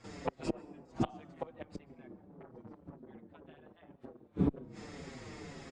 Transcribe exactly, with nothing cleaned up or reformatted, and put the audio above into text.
which is like a six foot M C connector. We're going to cut that in half.